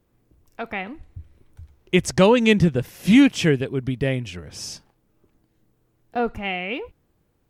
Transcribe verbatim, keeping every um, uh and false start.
Okay. It's going into the future that would be dangerous. Okay.